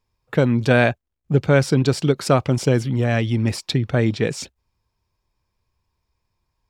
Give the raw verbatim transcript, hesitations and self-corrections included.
and uh, the person just looks up and says, yeah, you missed two pages.